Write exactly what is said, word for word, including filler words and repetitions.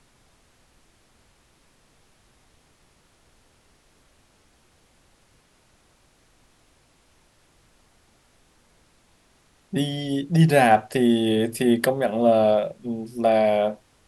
đi đi rạp thì thì công nhận là là